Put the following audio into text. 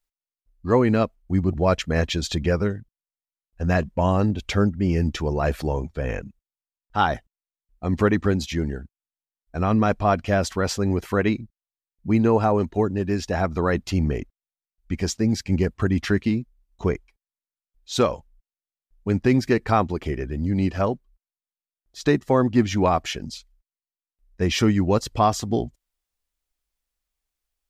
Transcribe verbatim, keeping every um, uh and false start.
Growing up, we would watch matches together, and that bond turned me into a lifelong fan. Hi, I'm Freddie Prinze Junior, and on my podcast, Wrestling with Freddie, we know how important it is to have the right teammate, because things can get pretty tricky quick. So, when things get complicated and you need help, State Farm gives you options. They show you what's possible